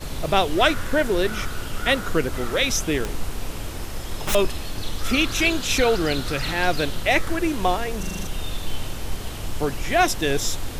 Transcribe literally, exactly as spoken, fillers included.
about white privilege and critical race theory. Quote, teaching children to have an equity mind for justice